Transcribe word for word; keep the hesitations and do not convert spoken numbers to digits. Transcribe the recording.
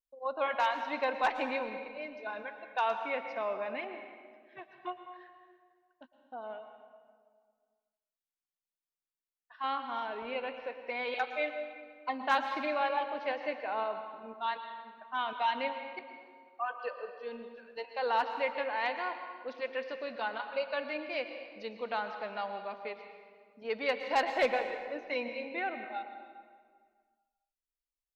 तो वो थोड़ा डांस भी कर पाएंगे, उनके लिए एंजॉयमेंट तो काफी अच्छा होगा नहीं? हाँ हाँ हाँ, ये रख सकते हैं, या फिर अंताक्षरी वाला कुछ ऐसे अ, गान, हाँ गाने होंगे, और जो, जो जिनका लास्ट लेटर आएगा उस लेटर से कोई गाना प्ले कर देंगे, जिनको डांस करना होगा फिर। ये भी अच्छा रहेगा, जिसमें सिंगिंग भी और गा-